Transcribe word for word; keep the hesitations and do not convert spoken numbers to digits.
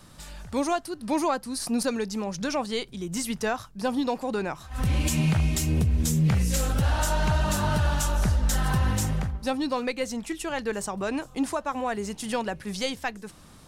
Bonjour à toutes, bonjour à tous, nous sommes le dimanche deux janvier, il est dix-huit heures, bienvenue dans Cours d'honneur. Bienvenue dans le magazine culturel de la Sorbonne. Une fois par mois, les étudiants de la plus vieille fac de